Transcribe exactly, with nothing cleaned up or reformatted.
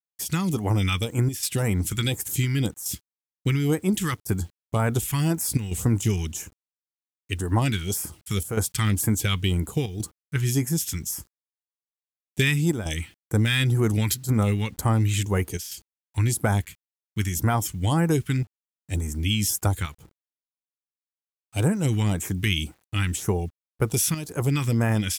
snarled at one another in this strain for the next few minutes, when we were interrupted by a defiant snore from George. It reminded us, for the first time since our being called, of his existence. There he lay, the man who had wanted to know what time he should wake us, on his back, with his mouth wide open and his knees stuck up. I don't know why it should be, I am sure, but the sight of another man